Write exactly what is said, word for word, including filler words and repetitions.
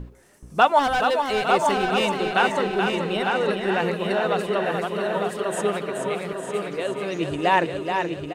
Vamos a darle vamos a, eh, vamos seguimiento a tanto al cumplimiento de, de la recogida de basura por parte de las soluciones que se vienen de vigilar, vigilar, vigilar.